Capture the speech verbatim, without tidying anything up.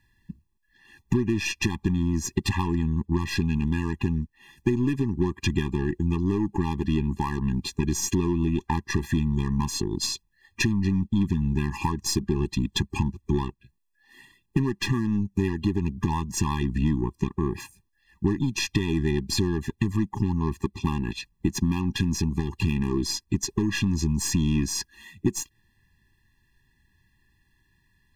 British, Japanese, Italian, Russian, and American, they live and work together in the low-gravity environment that is slowly atrophying their muscles, changing even their heart's ability to pump blood. In return, they are given a God's-eye view of the Earth, where each day they observe every corner of the planet, its mountains and volcanoes, its oceans and seas, its